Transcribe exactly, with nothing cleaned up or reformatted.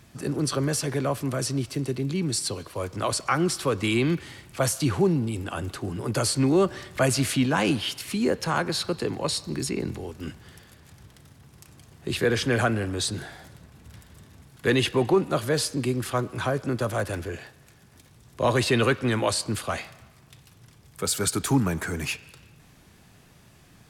in unsere Messer gelaufen, weil sie nicht hinter den Limes zurück wollten, aus Angst vor dem, was die Hunnen ihnen antun. Und das nur, weil sie vielleicht vier Tagesschritte im Osten gesehen wurden. Ich werde schnell handeln müssen, wenn ich Burgund nach Westen gegen Franken halten und erweitern will. Brauche ich den Rücken im Osten frei. Was wirst du tun, mein König?